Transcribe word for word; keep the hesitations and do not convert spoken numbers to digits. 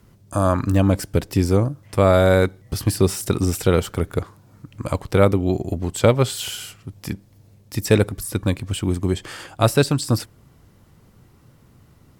а, няма експертиза, това е в смисъл да се застреляш в крака. Ако трябва да го обучаваш, ти, ти целият капацитет на екипа ще го изгубиш. Аз сещам, че съм